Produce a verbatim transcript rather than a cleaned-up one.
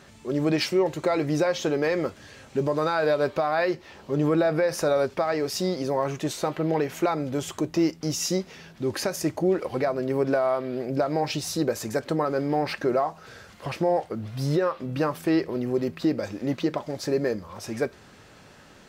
Au niveau des cheveux, en tout cas, le visage, c'est le même. Le bandana a l'air d'être pareil. Au niveau de la veste, ça a l'air d'être pareil aussi. Ils ont rajouté simplement les flammes de ce côté ici. Donc ça, c'est cool. Regarde, au niveau de la, de la manche ici, bah, c'est exactement la même manche que là. Franchement, bien, bien fait. Au niveau des pieds, bah, les pieds, par contre, c'est les mêmes. Hein. C'est exact.